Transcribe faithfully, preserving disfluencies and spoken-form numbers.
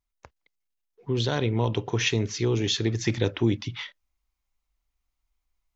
Usare in modo coscienzioso i servizi gratuiti.